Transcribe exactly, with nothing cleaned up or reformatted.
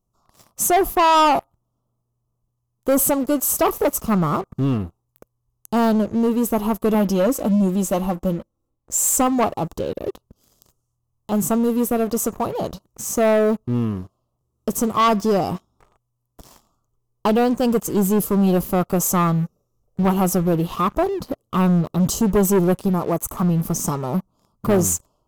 so far, there's some good stuff that's come up. Mm. And movies that have good ideas and movies that have been somewhat updated. And some movies that have disappointed. So, mm. it's an odd year. I don't think it's easy for me to focus on what has already happened. I'm I'm too busy looking at what's coming for summer. Because mm.